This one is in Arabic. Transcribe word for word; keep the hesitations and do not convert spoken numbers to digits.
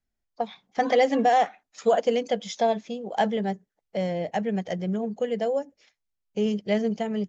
صح، فأنت لازم بقى في الوقت اللي أنت بتشتغل فيه وقبل ما ت آآ قبل ما تقدّم لهم كل دوّة، إيه، لازم تعمل